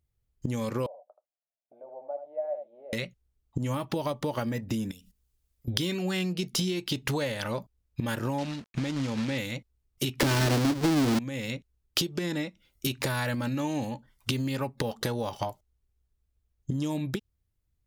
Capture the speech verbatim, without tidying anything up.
nyo roho, lobo ma gia iye, nyo apokapoka me dini. Gin weng gitye ki twero marom me nyome i kare ma gunyome ki bene i kare ma nongo gimito poke woko. Nyom